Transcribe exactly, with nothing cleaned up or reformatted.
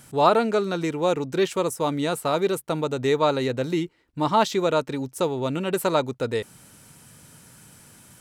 ವಾರಂಗಲ್ನಲ್ಲಿರುವ ರುದ್ರೇಶ್ವರಸ್ವಾಮಿಯ ಸಾವಿರ ಸ್ತಂಭದ ದೇವಾಲಯದಲ್ಲಿ ಮಹಾಶಿವರಾತ್ರಿ ಉತ್ಸವವನ್ನು ನಡೆಸಲಾಗುತ್ತದೆ.